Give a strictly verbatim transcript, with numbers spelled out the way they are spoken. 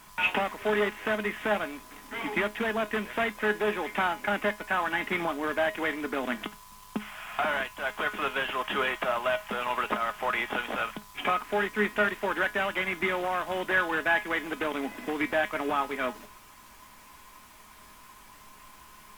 Chicago forty-eight seventy-seven. If you have two eight left in sight, cleared visual. Ta contact the tower nineteen one. We're evacuating the building. All right, uh, clear for the visual. two eight uh, left and over to tower forty-eight seventy-seven. Chicago forty-three thirty-four. Direct Allegheny B O R. Hold there. We're evacuating the building. We'll, we'll be back in a while, we hope.